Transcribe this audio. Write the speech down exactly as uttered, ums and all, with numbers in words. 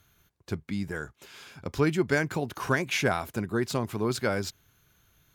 to be there. I played you a band called Crankshaft, and a great song for those guys.